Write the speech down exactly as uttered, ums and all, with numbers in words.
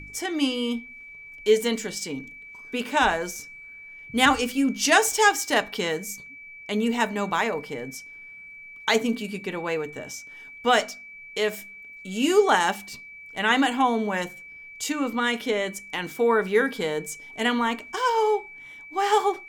to me is interesting because now if you just have stepkids and you have no bio kids, I think you could get away with this. But if you left and I'm at home with two of my kids and four of your kids, and I'm like, oh, well,